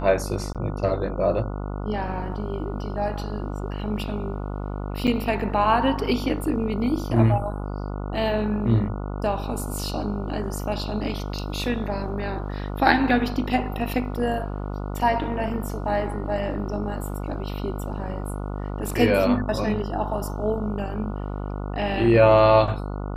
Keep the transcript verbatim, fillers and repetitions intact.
heiß ist in Italien gerade. Ja, die, die Leute haben schon auf jeden Fall gebadet. Ich jetzt irgendwie nicht, mhm. aber ähm, mhm. doch, es ist schon, also es war schon echt schön warm, ja. Vor allem, glaube ich, die per- perfekte Zeit, um dahin zu reisen, weil im Sommer ist es, glaube ich, viel zu heiß. Das kennt ja, ihr wahrscheinlich auch aus Rom dann. Ähm, ja.